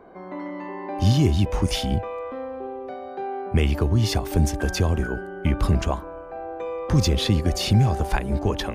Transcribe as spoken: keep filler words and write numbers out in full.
一叶一菩提，每一个微小分子的交流与碰撞，不仅是一个奇妙的反应过程，